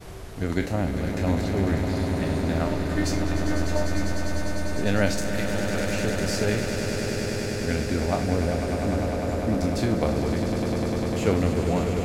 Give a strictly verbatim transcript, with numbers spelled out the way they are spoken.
We have a good time, we like telling stories, and now increasingly the interesting thing I have shit to say. We're going to do a lot more of that. Season two, by the way, show number one.